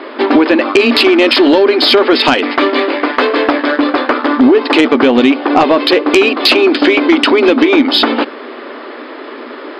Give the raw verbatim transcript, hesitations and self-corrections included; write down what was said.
with an eighteen inch loading surface height, width capability of up to eighteen feet between the beams.